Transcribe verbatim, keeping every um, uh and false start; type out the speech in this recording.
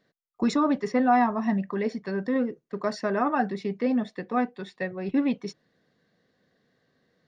Kui soovite selle ajavahemikul esitada Töötukassale avaldusi teenuste, toetuste või hüvitiste